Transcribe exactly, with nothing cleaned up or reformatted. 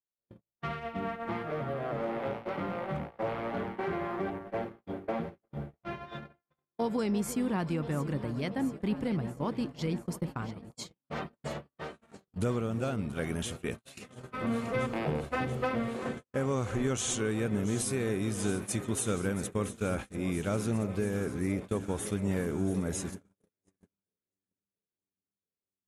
Ovu emisiju Radio Beograda jedan priprema i vodi Željko Stefanović. Dobar vam dan, dragi naši prijatelji. Evo još jedna emisija iz ciklusa Vreme sporta i razonode i to poslednje u mesec.